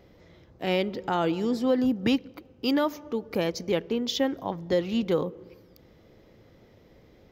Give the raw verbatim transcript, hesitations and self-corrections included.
and are usually big enough to catch the attention of the reader.